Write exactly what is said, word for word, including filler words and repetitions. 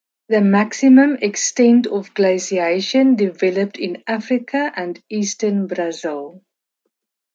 The maximum extent of glaciation developed in Africa and eastern Brazil.